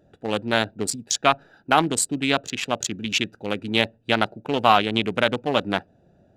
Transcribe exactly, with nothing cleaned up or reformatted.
Odpoledne do zítřka nám do studia přišla přiblížit kolegyně Jana Kuklová. Jani, dobré dopoledne.